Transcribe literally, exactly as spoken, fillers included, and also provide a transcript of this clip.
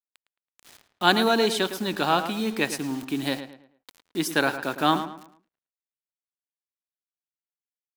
آنے والے شخص نے کہا کہ یہ کیسے ممکن ہے؟ اس طرح کا کام